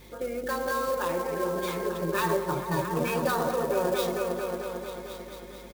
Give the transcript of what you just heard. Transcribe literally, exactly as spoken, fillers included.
对于刚刚来的这个很大的挑战，因为要做的是